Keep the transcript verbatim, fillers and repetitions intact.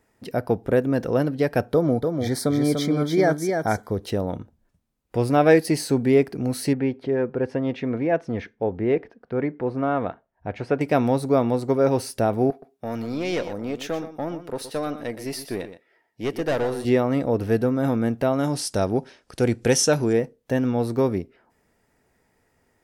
ako predmet len vďaka tomu, tomu že som že niečím som viac, viac ako telom. Poznávajúci subjekt musí byť predsa niečím viac než objekt, ktorý poznáva. A čo sa týka mozgu a mozgového stavu, on nie je o niečom, on proste len existuje. Je teda rozdielny od vedomého mentálneho stavu, ktorý presahuje ten mozgový.